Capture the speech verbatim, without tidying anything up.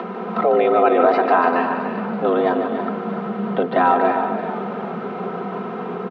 พรุ่งนี้เป็นวันหยุดราชการนะดูหรือยังหยุดยาวด้วย